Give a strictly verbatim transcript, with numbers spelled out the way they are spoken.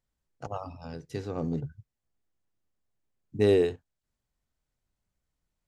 아, 죄송합니다. 네.